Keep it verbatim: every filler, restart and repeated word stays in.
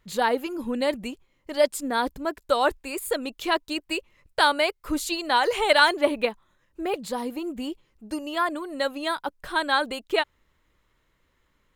Driving ਹੁਨਰ ਦੀ ਰਚਨਾਤਮਕ ਤੌਰ 'ਤੇ ਸਮੀਖਿਆ ਕੀਤੀ ਤਾਂ ਮੈਂ ਖ਼ੁਸ਼ੀ ਨਾਲ ਹੈਰਾਨ ਰਹਿ ਗਿਆ। ਮੈਂ ਡਰਾਈਵਿੰਗ ਦੀ ਦੁਨੀਆ ਨੂੰ ਨਵੀਆਂ ਅੱਖਾਂ ਨਾਲ ਦੇਖਿਆ।